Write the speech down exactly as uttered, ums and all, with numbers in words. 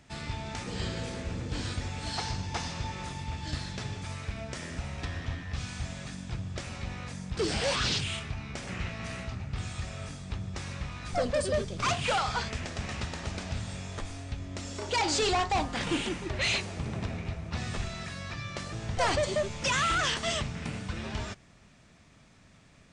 Conto su di te. Ecco! Sheila, attenta! Dati! Ah!